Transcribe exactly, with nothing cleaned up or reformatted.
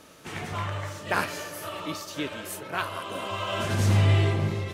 Das ist hier die Frage.